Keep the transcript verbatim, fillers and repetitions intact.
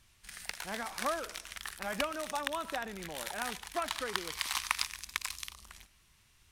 And I got hurt. And I don't know if I want that anymore. And I was frustrated with